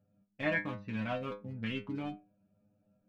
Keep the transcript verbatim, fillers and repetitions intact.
Era considerado un vehículo